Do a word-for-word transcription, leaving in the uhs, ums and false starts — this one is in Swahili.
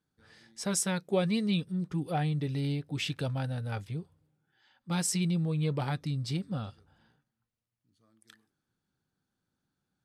sasa kwa nini mtu aendelee kushikamana navyo? Basi ni mwenye bahati njema